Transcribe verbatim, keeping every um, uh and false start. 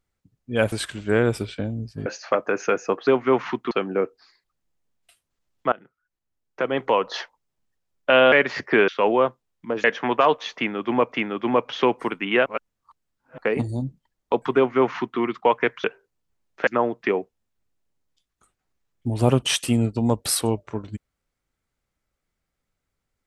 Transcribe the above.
E essa escrever essas cenas. E... Mas de facto essa, essa opção. Eu ver o futuro é melhor. Mano, também podes. Uh, queres que pessoa, mas queres mudar o destino de uma, destino de uma pessoa por dia, ok? Uhum. Ou poder ver o futuro de qualquer pessoa, não o teu. Mudar o destino de uma pessoa por dia.